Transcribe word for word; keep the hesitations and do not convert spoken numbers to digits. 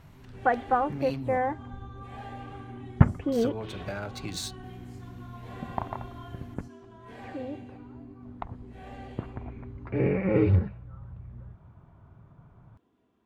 Fudgeball's sister. Peach. Thought about his... Treat.